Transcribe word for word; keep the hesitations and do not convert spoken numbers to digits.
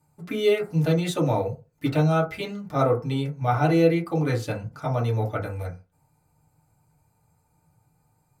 U P ए खुंथायनि समाव बिथाङा फिन भारतनि माहारियारि कंग्रेसजों खामानि मावफादोंमोन।